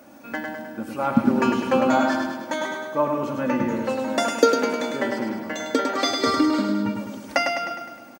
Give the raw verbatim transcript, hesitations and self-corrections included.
The flapdoors for the last, God knows how many years.